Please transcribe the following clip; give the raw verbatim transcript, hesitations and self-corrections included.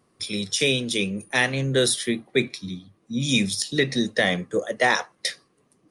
Constantly changing an industry quickly leaves little time to adapt.